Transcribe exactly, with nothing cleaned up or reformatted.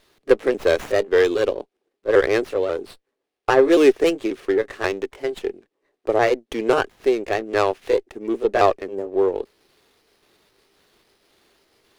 The princess said very little, but her answer was, "I really thank you for your kind attention, but I do not think I'm now fit to move about in the world."